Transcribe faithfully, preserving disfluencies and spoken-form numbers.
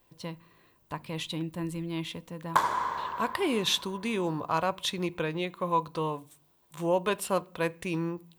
také ešte intenzívnejšie teda. Aké je štúdium arabčiny pre niekoho, kto vôbec sa predtým